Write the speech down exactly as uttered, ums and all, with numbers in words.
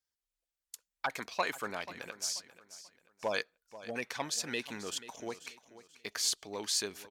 I can play for ninety minutes, but when it comes to making those quick, explosive